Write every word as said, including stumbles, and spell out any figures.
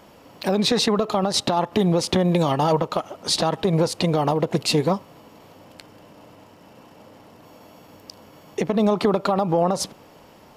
അതിനുശേഷം ഇവിടെ കാണാൻ സ്റ്റാർട്ട് ഇൻവെസ്റ്റ്മെൻറ്റിംഗ് ആണ്. അവിടെ സ്റ്റാർട്ട് ഇൻവെസ്റ്റിംഗ് ആണ്, അവിടെ ക്ലിക്ക് ചെയ്യുക. ഇപ്പം നിങ്ങൾക്ക് ഇവിടെ കാണാം ബോണസ്